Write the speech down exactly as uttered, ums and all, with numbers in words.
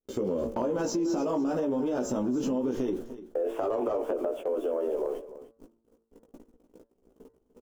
شما آقای مسیحی سلام، من امامی هستم. روز شما بخیر. سلام دارم خدمت شما جناب امامی.